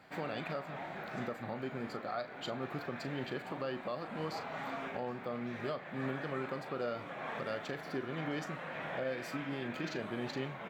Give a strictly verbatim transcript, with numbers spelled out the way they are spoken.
Ich war einkaufen und auf dem Heimweg habe ich gesagt, ah, schau mal kurz beim ziemlichen Geschäft vorbei, ich brauche halt was. Und dann ja, bin ich nicht einmal ganz bei der, bei der Geschäftstür drinnen gewesen, äh, sehe ich in Christian drinnen stehen.